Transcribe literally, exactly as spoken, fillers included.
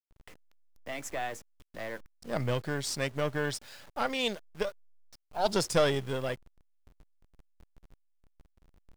Thanks, guys. Later. Yeah, milkers, snake milkers. I mean, the, I'll just tell you that, like,